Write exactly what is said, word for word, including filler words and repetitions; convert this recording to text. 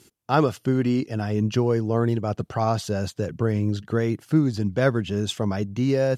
I'm a foodie and I enjoy learning about the process that brings great foods and beverages from idea